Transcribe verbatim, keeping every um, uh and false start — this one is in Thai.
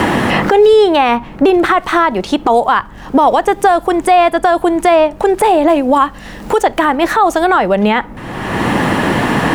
ก็นี่ไงดินพาดพาดอยู่ที่โต๊ะอะบอกว่าจะเจอคุณเจจะเจอคุณเจคุณเจอะไรวะผู้จัดการไม่เข้าซะหน่อยวันเนี้ย